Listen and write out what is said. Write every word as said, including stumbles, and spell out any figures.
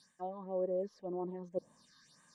know how it is when one has the